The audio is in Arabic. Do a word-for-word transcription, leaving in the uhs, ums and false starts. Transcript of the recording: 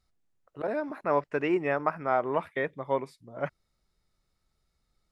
لا يا عم احنا مبتدئين يا عم، احنا على الله حكايتنا خالص.